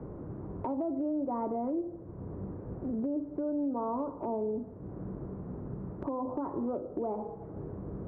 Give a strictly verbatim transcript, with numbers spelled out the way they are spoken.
Evergreen Gardens, Djitsun Mall and Poh Huat Road West.